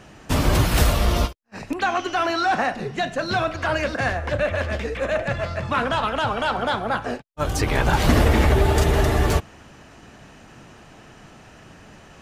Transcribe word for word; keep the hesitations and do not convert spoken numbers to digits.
இந்த வந்துட்டானே இல்ல என் செல்ல வந்துட்டானே இல்ல வாங்கடா வாங்கடா வாங்கடா வாங்கடா வாங்கடா together